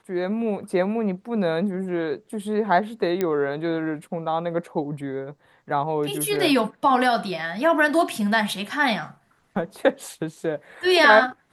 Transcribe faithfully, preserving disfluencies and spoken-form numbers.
节目节目你不能就是就是还是得有人就是充当那个丑角，然后必须得就是有爆料点，要不然多平淡，谁看呀？确实是，不然对呀，